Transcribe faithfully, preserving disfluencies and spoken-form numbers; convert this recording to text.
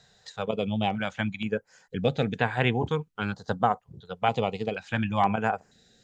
فبدأ إن هم يعملوا أفلام جديدة. البطل بتاع هاري بوتر أنا تتبعته، تتبعت بعد كده الأفلام اللي هو عملها